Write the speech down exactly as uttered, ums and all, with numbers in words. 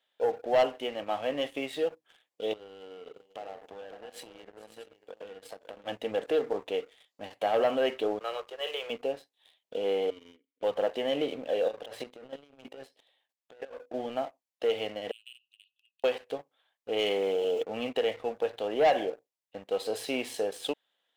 o cuál tiene más beneficios eh, para poder decidir dónde eh, exactamente invertir, porque me estás hablando de que una no tiene límites, eh, otra tiene li- eh, otra sí tiene límites, pero una te genera puesto eh, un interés compuesto diario. Entonces, si se sube